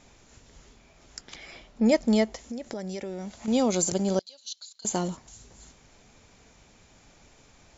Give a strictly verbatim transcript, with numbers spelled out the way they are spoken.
Нет, нет, не планирую. Мне уже звонила девушка, сказала.